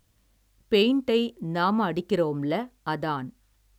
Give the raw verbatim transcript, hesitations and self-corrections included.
பெயிண்டை நாம அடிக்கிறோம்ல அதான்.